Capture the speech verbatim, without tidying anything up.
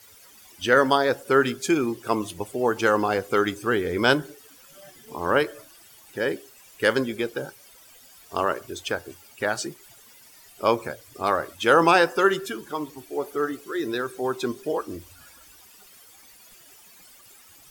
Jeremiah thirty-two comes before Jeremiah thirty-three. Amen? All right. Okay. Kevin, you get that? All right. Just checking. Cassie? Okay. All right. Jeremiah thirty-two comes before thirty-three, and therefore it's important.